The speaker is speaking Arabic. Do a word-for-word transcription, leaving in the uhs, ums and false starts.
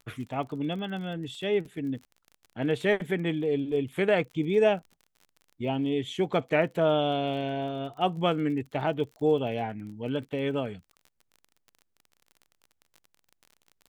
مش متعاقب، انما انا مش شايف ان، انا شايف ان ال- ال- الفرق الكبيره يعني الشوكه بتاعتها اكبر من اتحاد الكوره يعني، ولا انت ايه رايك؟